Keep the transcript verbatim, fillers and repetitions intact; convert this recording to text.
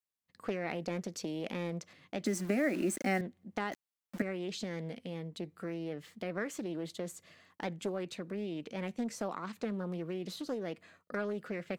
queer identity, and it just varies. And that variation and degree of diversity was just a joy to read. And I think so often when we read, especially like early queer fiction,